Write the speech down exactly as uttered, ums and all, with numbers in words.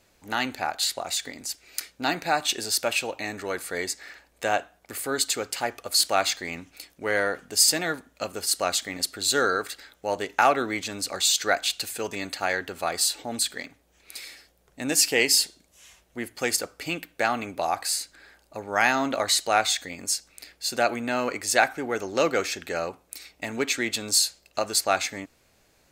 Nine patch splash screens. Nine patch is a special Android phrase that refers to a type of splash screen where the center of the splash screen is preserved while the outer regions are stretched to fill the entire device home screen. In this case, we've placed a pink bounding box around our splash screens so that we know exactly where the logo should go and which regions of the splash screen